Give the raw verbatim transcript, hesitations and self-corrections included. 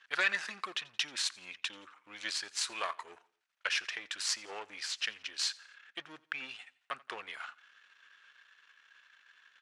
If anything could induce me to revisit Sulaco, I should hate to see all these changes. It would be Antonia.